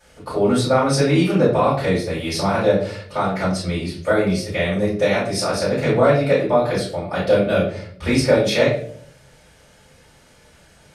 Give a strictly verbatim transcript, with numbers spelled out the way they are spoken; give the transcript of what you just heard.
the corners of Amazon, even the barcodes they use. So I had a client come to me, he's very new to the game, and they, they had this, I said, okay, where do you get your barcodes from? I don't know. Please go and check.